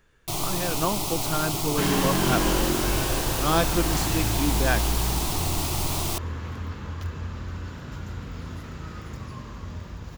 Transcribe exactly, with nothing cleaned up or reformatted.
I had an awful time pulling you up that way. I couldn't stick you back.